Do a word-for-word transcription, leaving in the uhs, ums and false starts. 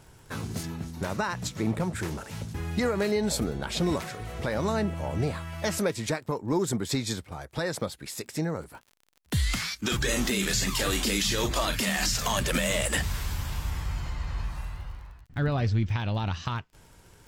Now that's dream come true money. Euro Millions from the National Lottery. Play online or on the app. Estimated jackpot rules and procedures apply. Players must be sixteen or over. The Ben Davis and Kelly K Show podcast on demand. I realize we've had a lot of hot